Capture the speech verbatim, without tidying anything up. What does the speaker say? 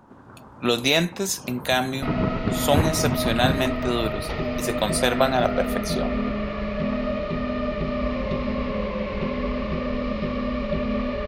Los dientes, en cambio, son excepcionalmente duros y se conservan a la perfección.